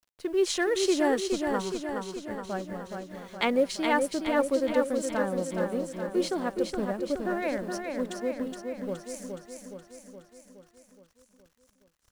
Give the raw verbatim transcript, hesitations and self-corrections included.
To be sure she does, she does, replied Mother. And if she has to put up with a different style of living, we shall have to put up with her airs, which will be worse.